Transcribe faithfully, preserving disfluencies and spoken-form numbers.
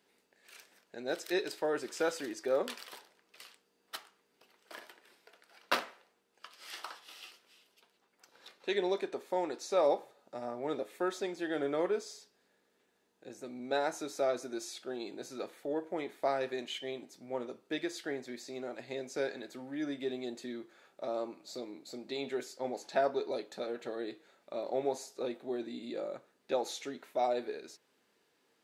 And that's it as far as accessories go. Taking a look at the phone itself, uh, one of the first things you're going to notice is the massive size of this screen. This is a four point five inch screen. It's one of the biggest screens we've seen on a handset, and it's really getting into um, some some dangerous, almost tablet-like territory, uh, almost like where the uh, Dell Streak five is.